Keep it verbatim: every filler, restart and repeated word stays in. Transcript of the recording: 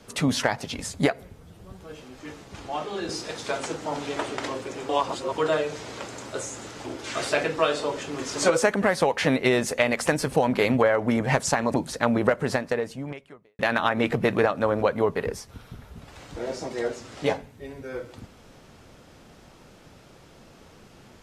two strategies. Yeah. One question. If your model is extensive form games with perfectly well, would I a, a second price auction with So a second price auction is an extensive form game where we have simultaneous moves and we represent it as you make your bid and I make a bid without knowing what your bid is. Can I ask something else? Yeah. In the